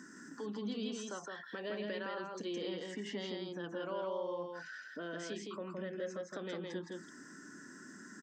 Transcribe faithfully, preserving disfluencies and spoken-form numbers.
punti di vista, magari per altri è efficiente, però eh, si comprende esattamente